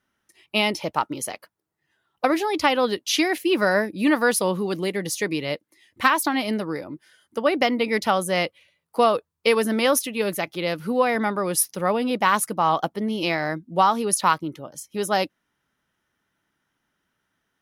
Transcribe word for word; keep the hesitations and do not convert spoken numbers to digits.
and hip-hop music. Originally titled Cheer Fever, Universal, who would later distribute it, passed on it in the room. The way Bendinger tells it, quote, "It was a male studio executive who I remember was throwing a basketball up in the air while he was talking to us. He was like,